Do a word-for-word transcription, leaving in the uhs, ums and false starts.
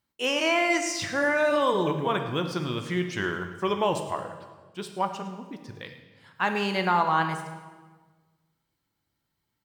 is true. If you want a glimpse into the future, for the most part, just watch a movie today. I mean, in all honesty,